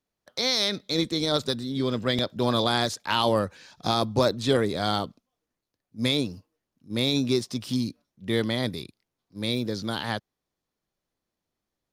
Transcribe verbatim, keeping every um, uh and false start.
and anything else that you want to bring up during the last hour. Uh, but Jerry, uh, Maine, Maine gets to keep their mandate. Maine does not have